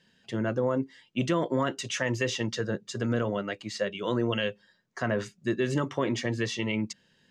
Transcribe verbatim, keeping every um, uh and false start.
to another one. You don't want to transition to the to the middle one, like you said. You only want to kind of, there's no point in transitioning